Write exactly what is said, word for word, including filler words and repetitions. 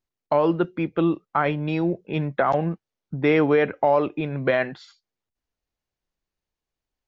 All the people I knew in town, they were all in bands.